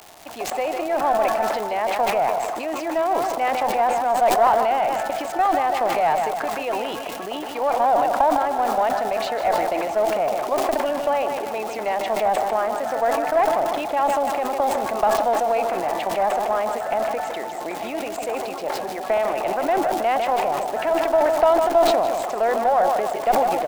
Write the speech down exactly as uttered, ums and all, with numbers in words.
If you save in your home when it comes to natural gas, use your nose. Natural gas smells like rotten eggs. If you smell natural gas, it could be a leak. Leave your home and call nine one one to make sure everything is okay. Look for the blue flame. It means your natural gas appliances are working correctly. Keep household chemicals and combustibles away from natural gas appliances and fixtures. Review these safety tips with your family. And remember, natural gas, the comfortable, responsible choice. To learn more, visit w w w